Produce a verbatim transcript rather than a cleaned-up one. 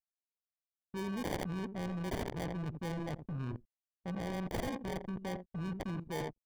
We wish you and Mister Kevin the very best to you, and I am so happy that you two both